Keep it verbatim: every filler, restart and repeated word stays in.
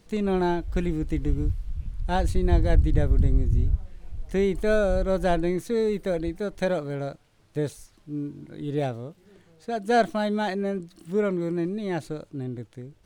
Tinona Kulivutidu, Asinaga Didabudengi, Tito Rosading Suito, Tito Terravera, this Iriavo. So that's my mind and Buran Niaso Nendu.